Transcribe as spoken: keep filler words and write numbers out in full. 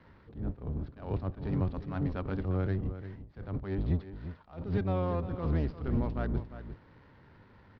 I no to śmiało na tydzień można co najmniej zabrać rowery i sobie tam pojeździć. Ale to jest jedno tylko z miejsc, w którym można jakby